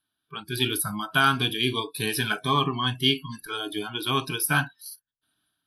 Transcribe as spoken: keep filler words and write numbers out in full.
pronto si lo están matando, yo digo, quédese en la torre un momentico mientras lo ayudan los otros, tan.